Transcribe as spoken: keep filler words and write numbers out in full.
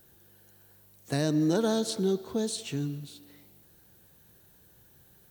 them that ask no questions,